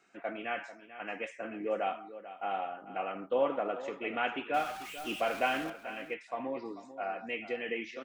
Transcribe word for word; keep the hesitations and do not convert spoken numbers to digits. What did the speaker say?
encaminats en aquesta millora de l'entorn, de l'acció climàtica, i per tant, en aquests famosos Next Generation